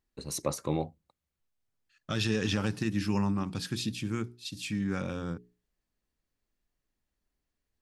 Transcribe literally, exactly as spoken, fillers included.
Ça se passe comment? Ah, j'ai j'ai arrêté du jour au lendemain parce que si tu veux, si tu euh,